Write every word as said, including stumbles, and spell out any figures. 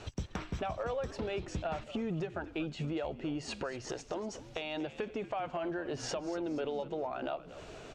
Now Ehrlichs makes a few different H V L P spray systems, and the fifty-five hundred is somewhere in the middle of the lineup.